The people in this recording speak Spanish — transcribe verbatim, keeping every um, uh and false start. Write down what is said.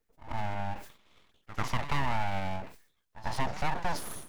de, de, cierta, de hacer ciertas